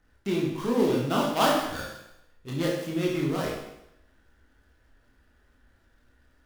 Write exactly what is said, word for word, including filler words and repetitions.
seem cruel and not like her, and yet he may be right.